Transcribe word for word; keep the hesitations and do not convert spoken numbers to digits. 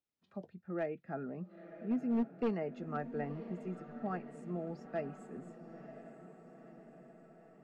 Poppy Parade colouring, using the thin edge of my blend because these are quite small spaces.